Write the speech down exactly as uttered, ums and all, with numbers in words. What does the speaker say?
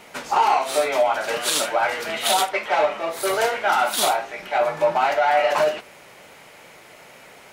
Oh, so you want to visit the Black Fish Shop in Calico Saloon, non-classic Calico, my ride at the